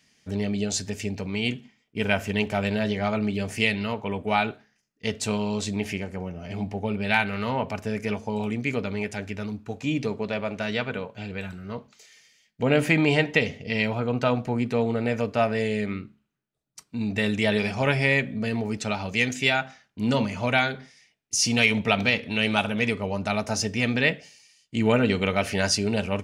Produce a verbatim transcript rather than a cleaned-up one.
tenía un millón setecientos mil y reacciones en cadena llegaba al un millón cien mil, ¿no? Con lo cual esto significa que, bueno, es un poco el verano, ¿no? Aparte de que los Juegos Olímpicos también están quitando un poquito cuota de pantalla, pero es el verano, ¿no? Bueno, en fin, mi gente, eh, os he contado un poquito una anécdota de, del diario de Jorge. Hemos visto las audiencias, no mejoran. Si no hay un plan B, no hay más remedio que aguantarlo hasta septiembre. Y bueno, yo creo que al final ha sido un error